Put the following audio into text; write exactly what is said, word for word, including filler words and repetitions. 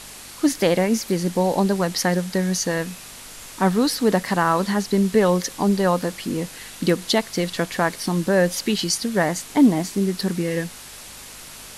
whose data is visible on the website of the reserve. A roost with a cutout has been built on the other pier, with the objective to attract some bird species to rest and nest in the Torbiere.